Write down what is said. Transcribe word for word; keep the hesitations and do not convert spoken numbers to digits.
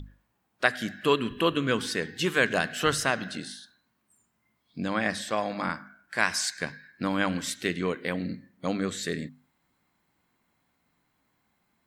Está aqui, todo, todo o meu ser, de verdade, o senhor sabe disso. Não é só uma casca, não é um exterior, é, um, é o meu ser.